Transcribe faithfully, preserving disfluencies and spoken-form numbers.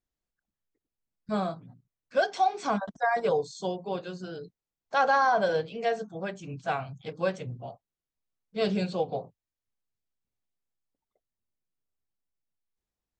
嗯，可是通常人家有说过，就是大大的人应该是不会紧张，也不会紧绷。你有听说过？